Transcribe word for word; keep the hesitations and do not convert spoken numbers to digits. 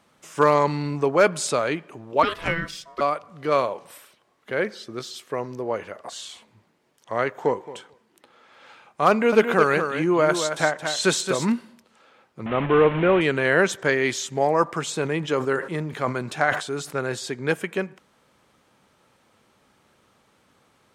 from the website white house dot gov. Okay, so this is from the White House. I quote, under the current U S tax system, a number of millionaires pay a smaller percentage of their income in taxes than a significant